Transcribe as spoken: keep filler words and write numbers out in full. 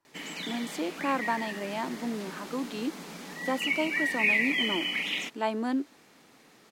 मोनसे कार बानायग्राया बुंनो हागौ दि जासिथाइ फोसावनायनि उनाव लाइमोन